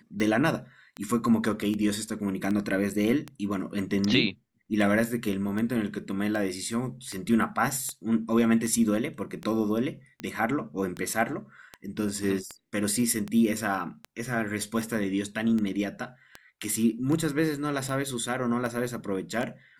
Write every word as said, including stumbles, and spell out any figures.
de la nada. Y fue como que, ok, Dios está comunicando a través de él, y bueno, entendí. Sí. Y la verdad es de que el momento en el que tomé la decisión sentí una paz. Un, obviamente sí duele, porque todo duele, dejarlo o empezarlo. Entonces, pero sí sentí esa, esa respuesta de Dios tan inmediata que si muchas veces no la sabes usar o no la sabes aprovechar,